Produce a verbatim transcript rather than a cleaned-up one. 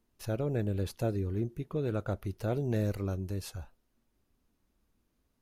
Se realizaron en el Estadio Olímpico de la capital neerlandesa.